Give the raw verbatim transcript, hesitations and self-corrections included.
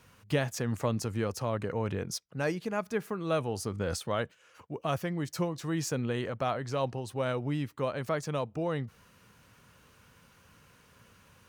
get in front of your target audience. Now, you can have different levels of this, right? I think we've talked recently about examples where we've got, in fact, in our boring